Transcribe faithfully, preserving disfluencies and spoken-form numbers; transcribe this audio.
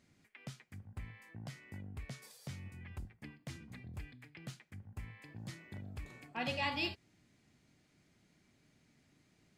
Adik-adik,